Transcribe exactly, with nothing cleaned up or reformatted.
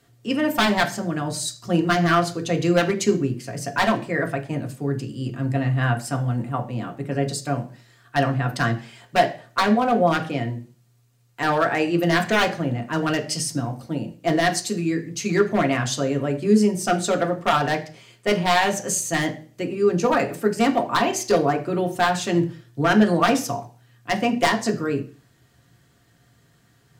even if I have someone else clean my house, which I do every two weeks, I said, I don't care if I can't afford to eat. I'm going to have someone help me out because I just don't, I don't have time. But I want to walk in, or I, even after I clean it, I want it to smell clean. And that's to the, to your point, Ashley, like using some sort of a product that has a scent that you enjoy. For example, I still like good old-fashioned lemon Lysol. I think that's a great